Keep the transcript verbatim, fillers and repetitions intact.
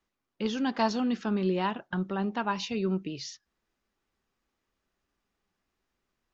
És una casa unifamiliar amb planta baixa i un pis.